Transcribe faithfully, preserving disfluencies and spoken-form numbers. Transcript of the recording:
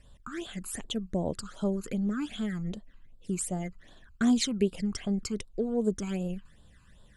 "I had such a ball to hold in my hand," he said. "I should be contented all the day."